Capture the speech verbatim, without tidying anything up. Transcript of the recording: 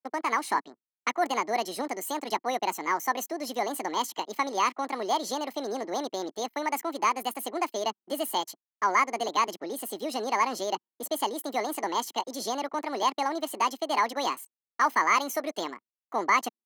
no Pantanal Shopping. A coordenadora adjunta do Centro de Apoio Operacional sobre Estudos de Violência Doméstica e Familiar contra a Mulher e Gênero Feminino do M P M T foi uma das convidadas desta segunda-feira, dezessete, ao lado da delegada de Polícia Civil Janira Laranjeira, especialista em violência doméstica e de gênero contra a mulher pela Universidade Federal de Goiás. Ao falarem sobre o tema combate